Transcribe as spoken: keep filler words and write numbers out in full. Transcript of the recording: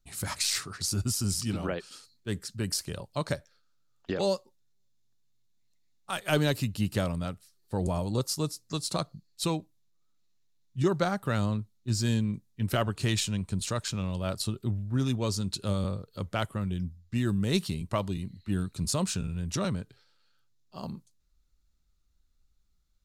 manufacturers. This is, you know, right. big, big scale. Okay. Yeah. Well, I, I mean, I could geek out on that for a while. Let's, let's, let's talk. So your background is in, in fabrication and construction and all that. So it really wasn't uh, a background in beer making, probably beer consumption and enjoyment. Um,